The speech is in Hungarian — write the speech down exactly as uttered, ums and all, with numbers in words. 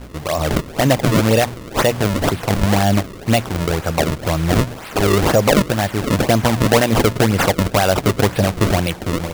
Ennek ellenére szekundikusan nekünk volt a Balaton, és a Balaton átvétünk szempontból nem is egy könnyű szakunk választott, rögtön a tizennégy kilométer.